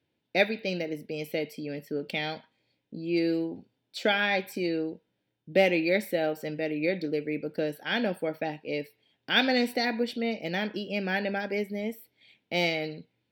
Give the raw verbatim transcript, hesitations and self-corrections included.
everything that is being said to you into account. You try to better yourselves and better your delivery, because I know for a fact if I'm an establishment and I'm eating, minding my business, and